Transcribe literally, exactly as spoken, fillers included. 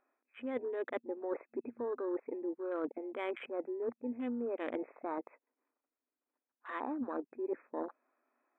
She had looked at the most beautiful rose in the world, and then she had looked in her mirror and said, I am more beautiful.